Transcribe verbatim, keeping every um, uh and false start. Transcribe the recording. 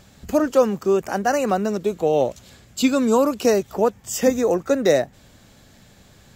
포를 좀 그 단단하게 만든 것도 있고, 지금 요렇게 곧 색이 올 건데,